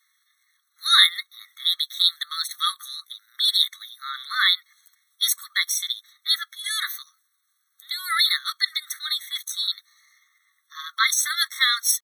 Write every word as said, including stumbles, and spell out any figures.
One, and they became the most vocal immediately online, is Quebec City. They have a beautiful new arena, opened in twenty fifteen. Uh, by some accounts,